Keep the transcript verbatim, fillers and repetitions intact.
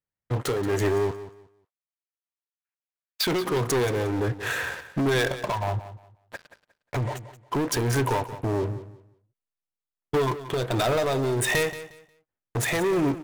걱정이 되시고 추울 거 걱정해야 되는데 근데 어 그것도 재밌을 것 같고 또, 또 약간 날아다니는 새 새는